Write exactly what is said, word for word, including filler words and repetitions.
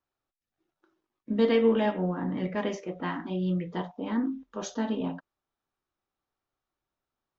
Bere bulegoan elkarrizketa egin bitartean, postariak